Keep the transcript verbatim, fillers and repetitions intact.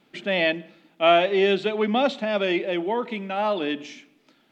understand uh, is that we must have a, a working knowledge